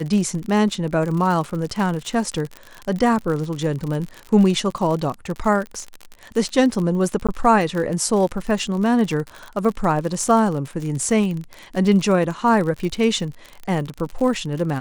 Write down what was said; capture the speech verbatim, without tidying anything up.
a decent mansion about a mile from the town of Chester, a dapper little gentleman, whom we shall call Doctor Parkes. This gentleman was the proprietor and sole professional manager of a private asylum for the insane, and enjoyed a high reputation and a proportionate amount